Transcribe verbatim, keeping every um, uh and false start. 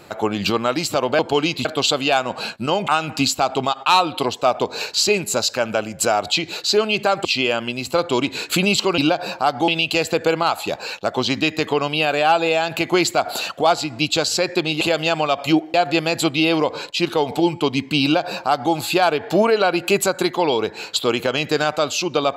con il giornalista Roberto Politi, Roberto Saviano, non anti-Stato ma altro Stato, senza scandalizzarci se ogni tanto C E amministratori finiscono in inchieste per mafia. La cosiddetta economia reale è anche questa, quasi diciassette miliardi, chiamiamola più, miliardi e mezzo di euro, circa un punto di P I L, a gonfiare pure la ricchezza tricolore, storicamente nata al sud dalla